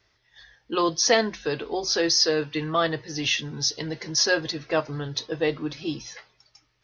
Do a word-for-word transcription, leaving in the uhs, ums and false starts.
Lord Sandford also served in minor positions in the Conservative government of Edward Heath.